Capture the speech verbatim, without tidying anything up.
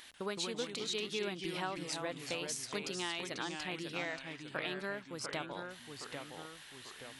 But when she looked at Jehu and beheld his red face, squinting eyes, and untidy hair, her anger was double.